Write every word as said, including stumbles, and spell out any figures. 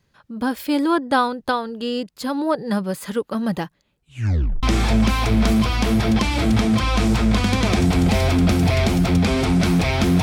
ꯕꯐꯦꯂꯣ ꯗꯥꯎꯟꯇꯥꯎꯟꯒꯤ ꯆꯃꯣꯠꯅꯕ ꯁꯔꯨꯛ ꯑꯃꯗ